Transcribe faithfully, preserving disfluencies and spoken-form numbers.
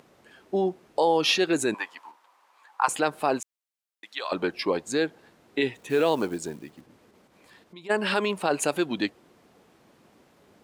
او عاشق زندگی بود. اصلا فلسفه زندگی آلبرت شوایتزر احترام به زندگی بود. میگن همین فلسفه بوده